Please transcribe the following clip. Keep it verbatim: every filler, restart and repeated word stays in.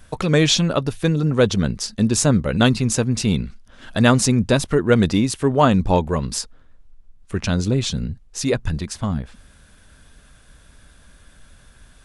Proclamation of the Finland Regiment in December nineteen seventeen, announcing desperate remedies for wine pogroms. For translation, see Appendix five.